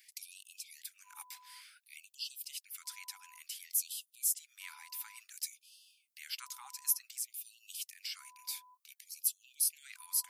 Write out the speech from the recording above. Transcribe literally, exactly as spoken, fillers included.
Die hielten ab. Eine Beschäftigtenvertreterin enthielt sich, was die Mehrheit verhinderte. Der Stadtrat ist in diesem Fall nicht entscheidend. Die Position muss neu ausgeschrieben werden.